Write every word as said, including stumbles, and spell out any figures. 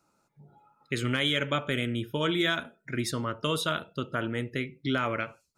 Es una hierba perennifolia, rizomatosa, totalmente glabra.